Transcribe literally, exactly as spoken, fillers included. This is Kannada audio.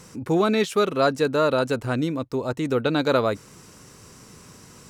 ಭುವನೇಶ್ವರ್ ರಾಜ್ಯದ ರಾಜಧಾನಿ ಮತ್ತು ಅತಿದೊಡ್ಡ ನಗರವಾಗಿದೆ.